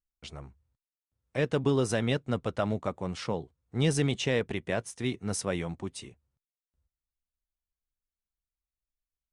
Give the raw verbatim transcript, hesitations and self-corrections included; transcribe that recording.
Это было заметно потому, как он шел, не замечая препятствий на своем пути.